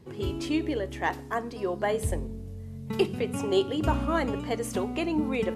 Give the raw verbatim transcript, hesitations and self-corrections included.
P tubular trap under your basin. It fits neatly behind the pedestal, getting rid of